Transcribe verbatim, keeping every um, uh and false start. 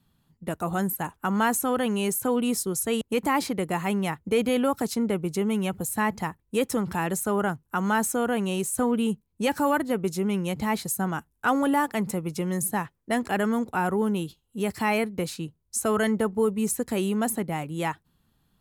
da ƙahonsa, amma sauron ya yi sauri sosai ya tashi daga hanya daidai lokacin da bijimin ya fusata ya tunkari sauron, amma sauron ya yi sauri ya kawar da bijimin ya tashi sama. An wulaƙanta bijimin sa, ɗan ƙaramin ƙwaro ne ya kayar da shi, sauran dabbobi suka yi masa dariya.